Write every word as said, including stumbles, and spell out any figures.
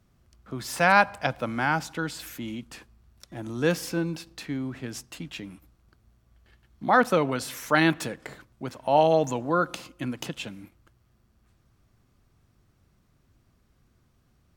who sat at the Master's feet and listened to his teaching. Martha was frantic with all the work in the kitchen.